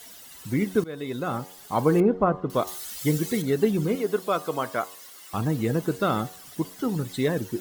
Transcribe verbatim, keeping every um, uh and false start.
வீட்டு வேலையெல்லாம் அவளே பார்த்துப்பா, என்கிட்ட எதையுமே எதிர்பார்க்க மாட்டா. ஆனா எனக்கு தான் குற்ற உணர்ச்சியா இருக்கு.